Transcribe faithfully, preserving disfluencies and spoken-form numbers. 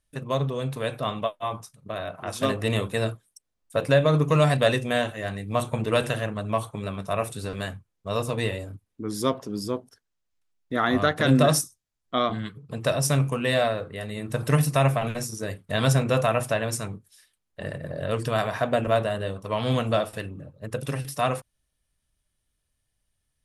برضه انتوا بعدتوا عن بعض بقى عشان بالظبط. الدنيا وكده. فتلاقي برضه كل واحد بقى ليه دماغ، يعني دماغكم دلوقتي غير ما دماغكم لما اتعرفتوا زمان، ما ده طبيعي يعني. بالظبط بالظبط. يعني ده اه طب انت كان. اصلا، اه. انت اصلا الكليه يعني انت بتروح تتعرف على الناس ازاي؟ يعني مثلا ده اتعرفت عليه مثلا، آه، قلت بقى بحب اللي بعد اداوي. طب عموما بقى في ال... انت بتروح تتعرف